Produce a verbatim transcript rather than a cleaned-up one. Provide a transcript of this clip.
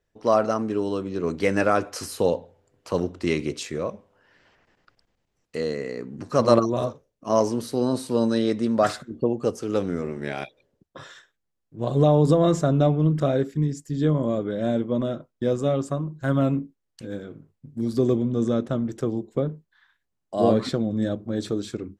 Tavuklardan biri olabilir o. General Tso tavuk diye geçiyor. Ee, bu kadar ağ- Vallahi ağzım sulana sulana yediğim başka bir tavuk hatırlamıyorum yani. vallahi o zaman senden bunun tarifini isteyeceğim ama abi. Eğer bana yazarsan hemen e, buzdolabımda zaten bir tavuk var. Bu Abi akşam onu yapmaya çalışırım.